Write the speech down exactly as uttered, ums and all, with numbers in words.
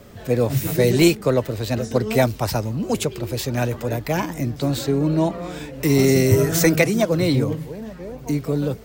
Pero feliz con los profesionales, porque han pasado muchos profesionales por acá, entonces uno eh, se encariña con ellos y con los